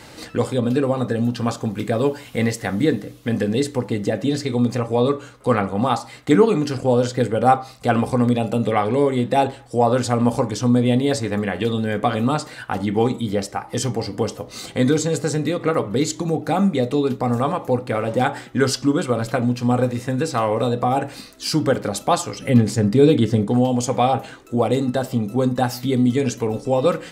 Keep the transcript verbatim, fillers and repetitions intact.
lógicamente lo van a tener mucho más complicado en este ambiente, ¿me entendéis? Porque ya tienes que convencer al jugador con algo más, que luego hay muchos jugadores que es verdad que a lo mejor no miran tanto la gloria y tal, jugadores a lo mejor que son medianías y dicen, mira, yo donde me paguen más, allí voy y ya está, eso por supuesto. Entonces en este sentido, claro, veis cómo cambia todo el panorama, porque ahora ya los clubes van a estar mucho más reticentes a la hora de pagar súper traspasos, en el sentido de que dicen, ¿cómo vamos a pagar cuarenta, cincuenta, cien millones por un jugador